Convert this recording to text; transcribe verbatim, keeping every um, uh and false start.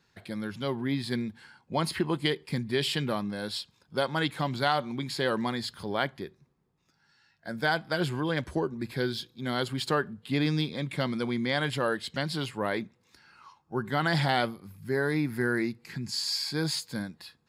And there's no reason, once people get conditioned on this, that money comes out and we can say our money's collected. And that that is really important because, you know, as we start getting the income and then we manage our expenses right, we're going to have very, very consistent